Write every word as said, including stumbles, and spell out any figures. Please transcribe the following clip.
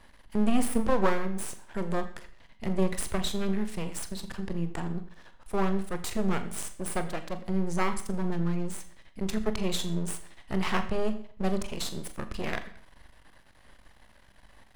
And these simple words, her look, and the expression on her face which accompanied them, formed for two months the subject of inexhaustible memories, interpretations, and happy meditations for Pierre.